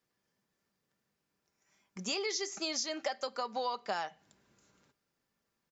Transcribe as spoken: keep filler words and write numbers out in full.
где лежит снежинка тока бока